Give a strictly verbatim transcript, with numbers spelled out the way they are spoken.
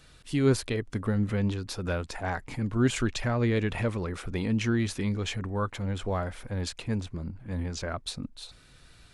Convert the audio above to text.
Hugh escaped the grim vengeance of that attack, and Bruce retaliated heavily for the injuries the English had worked on his wife and his kinsmen in his absence.